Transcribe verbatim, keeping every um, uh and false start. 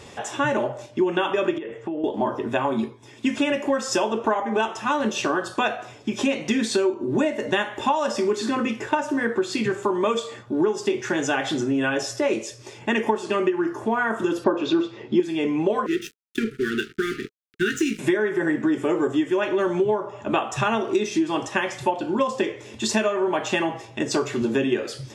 title, you will not be able to get full market value. You can, of course, sell the property without title insurance, but you can't do so with that policy, which is going to be customary procedure for most real estate transactions in the United States. And, of course, it's going to be required for those purchasers using a mortgage to acquire that property. Now, that's a very, very brief overview. If you'd like to learn more about title issues on tax defaulted real estate, just head over to my channel and search for the videos.